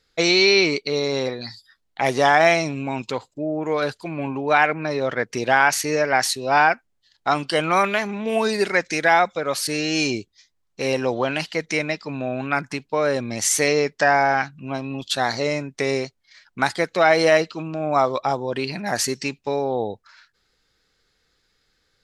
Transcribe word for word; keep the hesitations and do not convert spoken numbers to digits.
Ahí, el- allá en Montoscuro es como un lugar medio retirado así de la ciudad, aunque no, no es muy retirado, pero sí, eh, lo bueno es que tiene como un tipo de meseta, no hay mucha gente, más que todo ahí hay como abo- aborígenes así tipo